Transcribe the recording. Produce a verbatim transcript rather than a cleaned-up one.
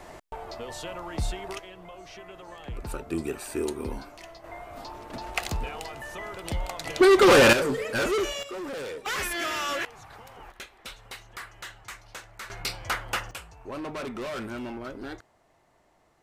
They'll send a receiver in motion to the right. If I do get a field goal. Now on third and long. Man, go ahead, Evan. Evan, go ahead. Let's go. Wasn't nobody guarding him. I'm like, man.